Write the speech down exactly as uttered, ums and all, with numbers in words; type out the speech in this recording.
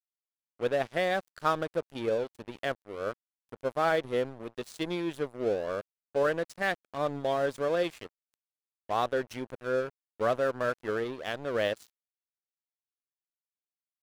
with a half-comic appeal to the Emperor to provide him with the sinews of war for an attack on Mars' relations, Father Jupiter, Brother Mercury, and the rest.